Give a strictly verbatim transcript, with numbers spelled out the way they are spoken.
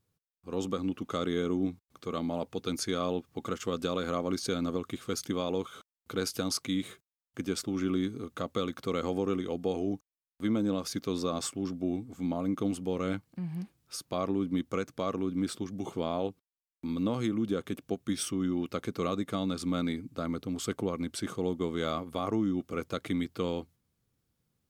rozbehnutú kariéru, ktorá mala potenciál pokračovať ďalej. Hrávali ste aj na veľkých festiváloch kresťanských, kde slúžili kapely, ktoré hovorili o Bohu. Vymenila si to za službu v malinkom zbore, mm-hmm. s pár ľuďmi, pred pár ľuďmi, službu chvál. Mnohí ľudia, keď popisujú takéto radikálne zmeny, dajme tomu sekulárni psychológovia, varujú pred takýmito